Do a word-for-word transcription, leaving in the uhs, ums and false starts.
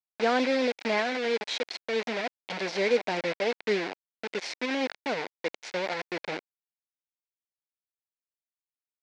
Yonder in the canal lay the ships frozen up and deserted by their whole crew, with the schooner closed with its sole occupant.